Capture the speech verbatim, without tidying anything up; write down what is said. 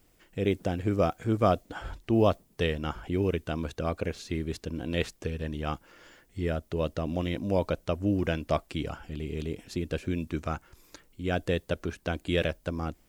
erittäin hyvä, hyvä tuotteena juuri tämmöisten aggressiivisten nesteiden ja, ja tuota, monimuokattavuuden takia, eli, eli siitä syntyvä jäte, että pystytään kierrättämään